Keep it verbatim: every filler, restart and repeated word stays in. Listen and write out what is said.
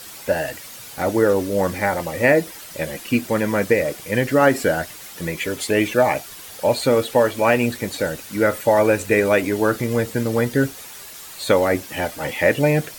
bed. I wear a warm hat on my head, and I keep one in my bag, in a dry sack, to make sure it stays dry. Also, as far as lighting is concerned, you have far less daylight you're working with in the winter, so I have my headlamp